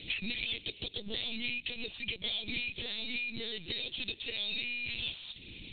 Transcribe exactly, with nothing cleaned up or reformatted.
Nigga, get the fuck around me, come and see about me, down me, never down to the town,